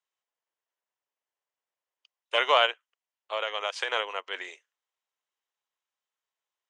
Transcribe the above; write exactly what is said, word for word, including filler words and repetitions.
Tal cual. Ahora con la cena alguna peli